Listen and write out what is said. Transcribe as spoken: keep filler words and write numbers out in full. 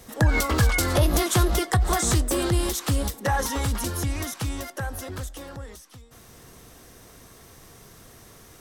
Эй, девчонки, как ваши делишки? Даже детишки в танце кошки-мышки.